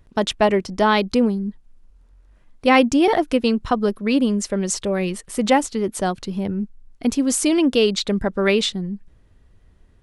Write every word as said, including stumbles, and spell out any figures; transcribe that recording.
much better to die doing. The idea of giving public readings from his stories suggested itself to him, and he was soon engaged in preparation.